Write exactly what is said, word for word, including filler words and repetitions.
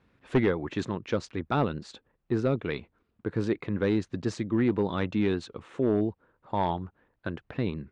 Figure which is not justly balanced is ugly, because it conveys the disagreeable ideas of fall, harm, and pain.